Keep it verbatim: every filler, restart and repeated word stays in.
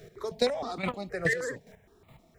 helicóptero? A ver, cuéntenos eso.